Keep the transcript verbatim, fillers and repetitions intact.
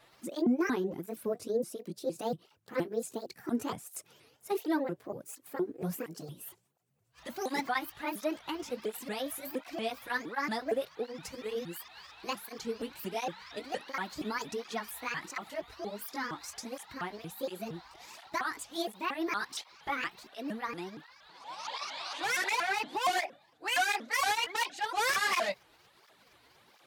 in nine of the fourteen Super Tuesday primary state contests. Sophie Long reports from Los Angeles. The former vice president entered this race as the clear front-runner with it all to lose. Less than two weeks ago, it looked like he might do just that after a poor start to this primary season. But he is very much back in the running. Report! We are very much alive!